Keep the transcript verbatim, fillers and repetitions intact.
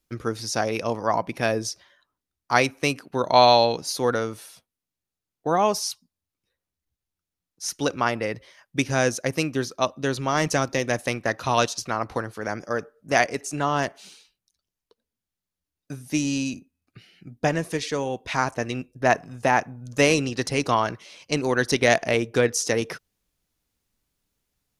improve society overall, because I think we're all sort of, we're all sp- split-minded, because I think there's uh, there's minds out there that think that college is not important for them, or that it's not the beneficial path that they, that that they need to take on in order to get a good steady career.